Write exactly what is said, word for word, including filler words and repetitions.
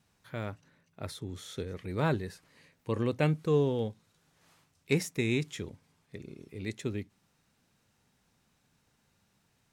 a sus eh, rivales. Por lo tanto, este hecho, el, el hecho de